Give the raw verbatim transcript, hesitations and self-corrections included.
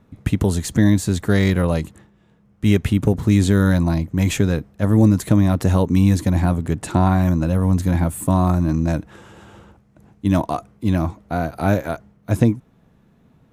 people's experiences great, or like be a people pleaser and like make sure that everyone that's coming out to help me is going to have a good time, and that everyone's going to have fun, and that, you know, uh, you know, I, I, I think